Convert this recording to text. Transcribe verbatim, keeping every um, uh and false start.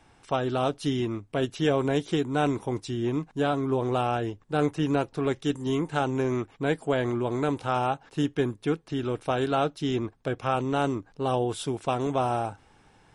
ฝ่ายลาวจีนไปเที่ยวในเขตนั่นของจีนอย่างหลวงลายดังที่นักธุรกิจหญิงท่านหนึ่งในแขวงหลวงน้ำทาที่เป็นจุดที่รถไฟลาวจีนไปผ่านนั่นเล่าสู่ฟังว่า